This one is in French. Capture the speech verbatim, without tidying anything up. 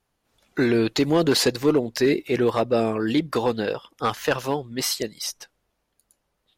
Le témoin de cette volonté est le rabbin Leib Groner, un fervent messianiste.